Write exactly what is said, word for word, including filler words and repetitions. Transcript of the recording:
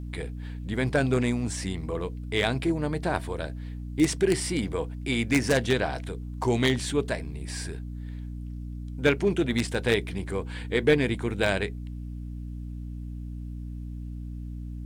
diventandone un simbolo e anche una metafora, espressivo ed esagerato come il suo tennis. Dal punto di vista tecnico è bene ricordare